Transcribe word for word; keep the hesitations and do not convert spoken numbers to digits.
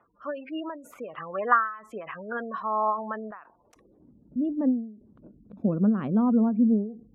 เฮ้ยพี่มันเสียทั้งเวลาเสียทั้งเงินทองมันแบบนี่มันโหแล้วมันหลายรอบแล้วว่าพี่บุ๊ก